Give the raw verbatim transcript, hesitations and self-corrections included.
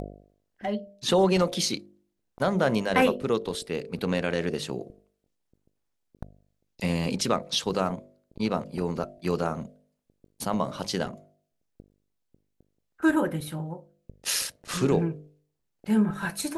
はい。将棋の棋士、何段になればプロとして認められるでしょう？えー、いちばん初段、にばん四段、四段、さんばん八段。プロでしょ？プロ、うん、でも八段